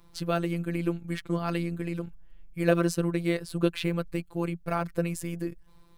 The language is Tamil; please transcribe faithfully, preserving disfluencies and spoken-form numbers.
சிவாலயங்களிலும் விஷ்ணு ஆலயங்களிலும் இளவரசருடைய சுகக்ஷேமத்தை கோரி பிரார்த்தனை செய்து